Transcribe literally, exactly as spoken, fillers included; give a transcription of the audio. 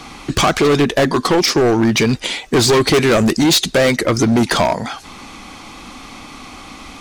The populated agricultural region is located on the east bank of the Mekong.